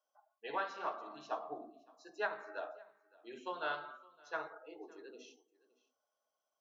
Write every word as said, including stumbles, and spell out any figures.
没关系哈、哦，主题小库是这样子的。比如说呢，像哎，我觉得这个